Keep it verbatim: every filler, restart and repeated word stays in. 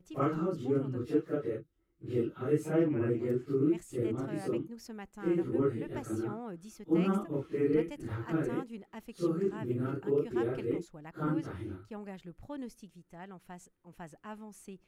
Merci d'être avec nous ce matin. Alors, le, le patient, euh, dit ce texte, doit être atteint d'une affection grave et incurable, quelle qu'en soit la cause, qui engage le pronostic vital en phase, en phase avancée